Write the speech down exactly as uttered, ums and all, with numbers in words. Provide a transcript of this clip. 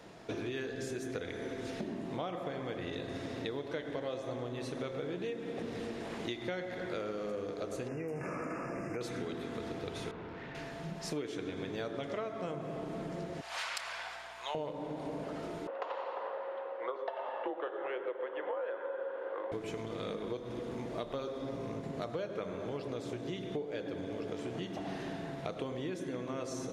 Две сестры, Марфа и Мария. И вот как по-разному они себя повели, и как э, оценил Господь вот это все. Слышали мы неоднократно, но то, как мы это понимаем, в общем, вот об, об этом можно судить, по этому можно судить, о том, есть ли у нас